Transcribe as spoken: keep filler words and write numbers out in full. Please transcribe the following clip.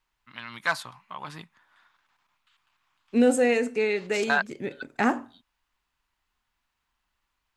en mi caso, algo así. No sé, es que de O ahí... sea, Ah,